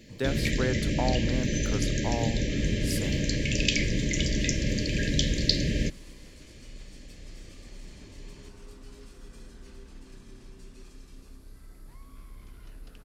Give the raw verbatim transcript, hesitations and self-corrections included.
Death spread to all men because all sinned.